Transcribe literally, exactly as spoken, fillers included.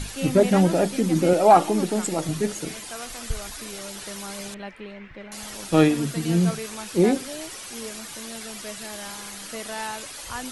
Muchacha, متأكد اوعى تكون بتنصب عشان تكسب. Está bastante vacío el tema de la clientela. Hemos tenido que abrir más tarde y hemos tenido que empezar a cerrar antes.